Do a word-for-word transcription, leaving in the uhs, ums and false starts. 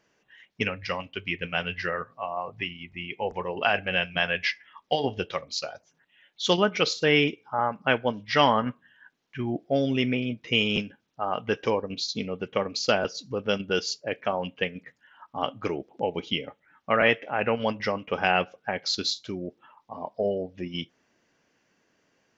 you know, John to be the manager, uh, the, the overall admin and manage all of the term set. So let's just say um, I want John to only maintain uh, the terms, you know, the term sets within this accounting uh, group over here. All right, I don't want John to have access to uh, all the